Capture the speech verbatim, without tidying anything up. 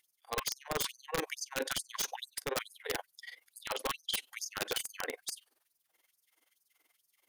Els dos són personatges transcorreguts de la història i els dos personatges femenins.